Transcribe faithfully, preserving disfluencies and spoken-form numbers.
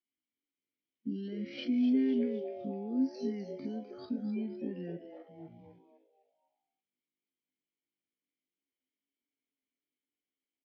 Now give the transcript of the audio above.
La finale oppose les deux premiers de la poule.